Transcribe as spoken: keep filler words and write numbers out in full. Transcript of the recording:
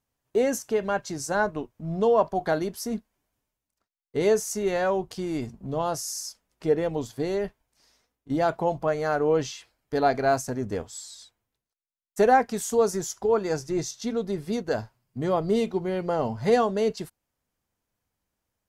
esquematizado no Apocalipse. Esse é o que nós queremos ver e acompanhar hoje pela graça de Deus. Será que suas escolhas de estilo de vida, meu amigo, meu irmão, realmente